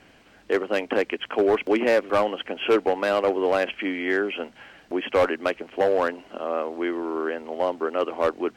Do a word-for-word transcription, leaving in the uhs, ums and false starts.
everything take its course. We have grown a considerable amount over the last few years, and we started making flooring. Uh, we were in lumber and other hardwood